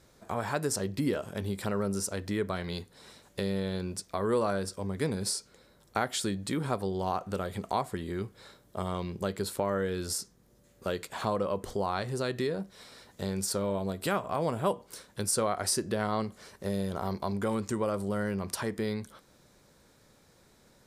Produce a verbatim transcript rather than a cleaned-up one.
oh, I had this idea, and he kind of runs this idea by me, and I realized, oh my goodness, I actually do have a lot that I can offer you, um, like as far as like how to apply his idea. And so I'm like, yeah, I want to help. And so I, I sit down and I'm, I'm going through what I've learned, and I'm typing.